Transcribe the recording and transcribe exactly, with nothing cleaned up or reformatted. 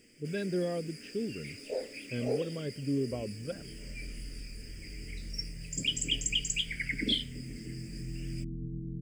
But then there are the children. And what am I to do about them?